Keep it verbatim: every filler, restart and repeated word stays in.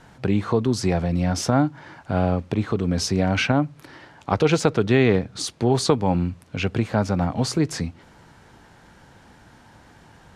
príchodu, zjavenia sa, príchodu Mesiáša. A to, že sa to deje spôsobom, že prichádza na oslici,